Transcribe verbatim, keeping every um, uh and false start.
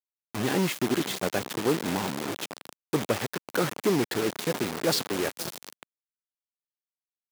میانہِ شُگرٕچ سطح چھِ وۄنۍ معموٗلٕچ تہٕ بہٕ ہٮ۪کہٕ کانٛہہ تہِ مِٹھٲے کھٮ۪تھ یۄس بہٕ یژھٕ